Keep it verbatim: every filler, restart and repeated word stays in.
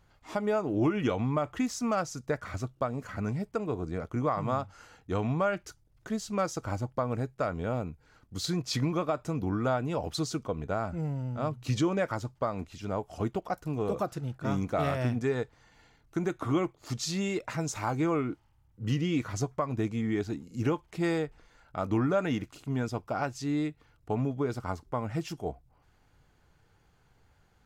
하면 올 연말 크리스마스 때 가석방이 가능했던 거거든요. 그리고 아마 음. 연말 크리스마스 가석방을 했다면 무슨 지금과 같은 논란이 없었을 겁니다. 음. 어? 기존의 가석방 기준하고 거의 똑같은 거. 똑같으니까. 그러니까 예. 이제 근데 그걸 굳이 한 사 개월 미리 가석방 되기 위해서 이렇게 논란을 일으키면서까지 법무부에서 가석방을 해주고